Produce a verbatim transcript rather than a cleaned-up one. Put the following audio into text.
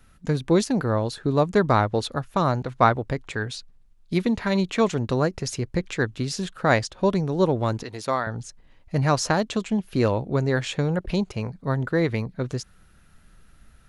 Those boys and girls who love their Bibles are fond of Bible pictures. Even tiny children delight to see a picture of Jesus Christ holding the little ones in his arms, and how sad children feel when they are shown a painting or engraving of this